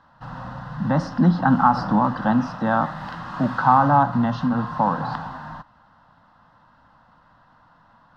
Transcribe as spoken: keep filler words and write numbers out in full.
Westlich an Astor grenzt der Ocala National Forest.